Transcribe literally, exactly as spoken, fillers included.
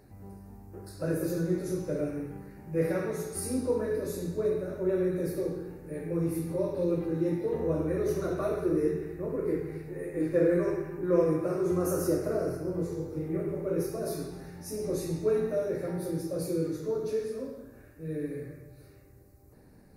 para estacionamiento subterráneo. Dejamos cinco metros cincuenta, obviamente esto eh, modificó todo el proyecto, o al menos una parte de él, ¿no? Porque eh, el terreno lo aventamos más hacia atrás, ¿no? Nos comprimió un poco el espacio. cinco cincuenta, dejamos el espacio de los coches, ¿no? Eh,